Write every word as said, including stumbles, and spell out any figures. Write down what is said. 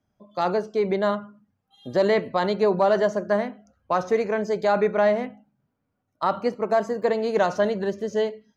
कागज़ के बिना जले पानी के उबाला जा सकता है। पाश्चुरीकरण से क्या अभिप्राय है? आप किस प्रकार सिद्ध करेंगे कि रासायनिक दृष्टि से